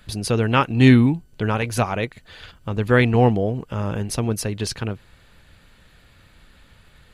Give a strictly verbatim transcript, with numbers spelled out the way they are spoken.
And so they're not new, they're not exotic, uh, they're very normal, uh, and some would say just kind of